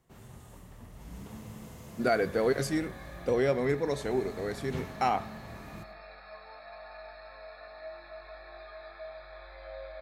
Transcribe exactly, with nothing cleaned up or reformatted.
Dale, te voy a decir, te voy a mover por lo seguro, te voy a decir A.